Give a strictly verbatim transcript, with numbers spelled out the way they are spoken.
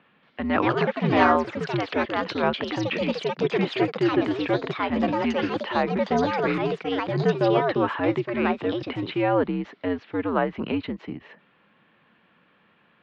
A network of canals is constructed throughout the country. It's restricted to the destructive tendencies of tiger centuries and developed to a high degree their potentialities as fertilizing agencies.